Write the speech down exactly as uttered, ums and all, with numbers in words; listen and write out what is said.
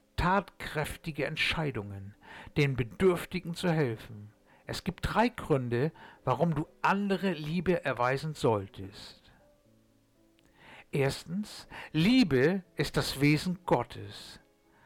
tatkräftige Entscheidungen, den Bedürftigen zu helfen. Es gibt drei Gründe, warum du andere Liebe erweisen solltest. Erstens, Liebe ist das Wesen Gottes.